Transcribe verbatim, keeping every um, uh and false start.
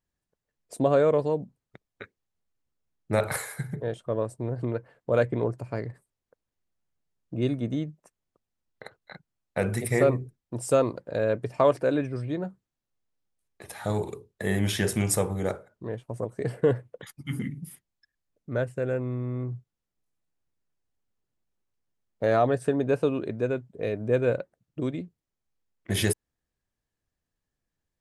اسمها يارا طب. لا. ماشي خلاص. ولكن قلت حاجة. جيل جديد. اديك استنى. هند. استنى، آه بتحاول تقلد جورجينا. تحاول إيه، مش ياسمين صبري لا. ماشي حصل خير. مثلا آه عملت فيلم الدادا الدادا الدادا دودي. مش